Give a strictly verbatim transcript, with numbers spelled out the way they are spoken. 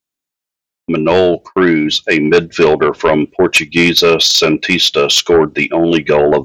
Manoel Cruz, a midfielder from Portuguesa Santista, scored the only goal of